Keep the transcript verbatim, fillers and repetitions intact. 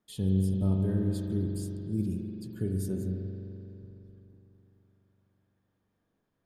about various groups leading to criticism.